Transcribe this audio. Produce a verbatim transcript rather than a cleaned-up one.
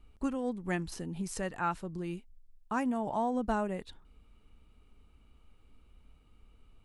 "Good old Remsen," he said affably. "I know all about it."